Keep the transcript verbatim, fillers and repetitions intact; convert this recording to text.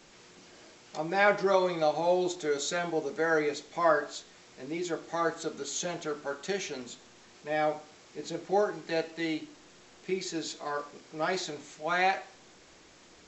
I'm now drilling the holes to assemble the various parts, and these are parts of the center partitions. Now, it's important that the pieces are nice and flat